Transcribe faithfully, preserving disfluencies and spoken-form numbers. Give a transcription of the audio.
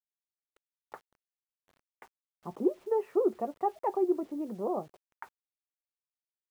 Отличная шутка. Расскажи какой-нибудь анекдот.